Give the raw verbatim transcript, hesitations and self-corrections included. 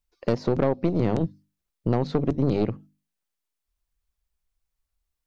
É sobre a opinião, não sobre dinheiro.